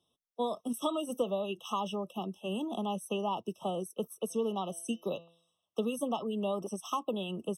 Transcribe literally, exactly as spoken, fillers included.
Well, in some ways, it's a very casual campaign. And I say that because it's it's really not a secret. The reason that we know this is happening is